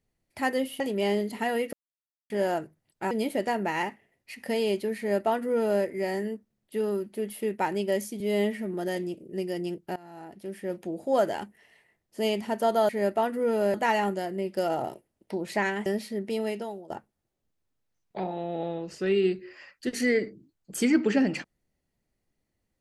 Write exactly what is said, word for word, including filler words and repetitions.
它的血里面还有一种是啊凝血蛋白，是可以就是帮助人就就去把那个细菌什么的凝那个凝呃就是捕获的，所以它遭到是帮助大量的那个捕杀，人是濒危动物了。哦，所以就是其实不是很常